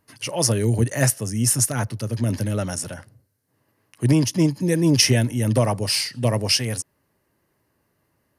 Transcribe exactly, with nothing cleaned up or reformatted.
És az a jó, hogy ezt az ízt, ezt át tudtátok menteni a lemezre. Hogy nincs, nincs, nincs ilyen, ilyen darabos, darabos érzés.